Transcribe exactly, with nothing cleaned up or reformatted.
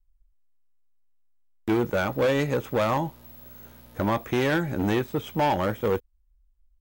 Do it that way as well. Come up here, and these are smaller, so it's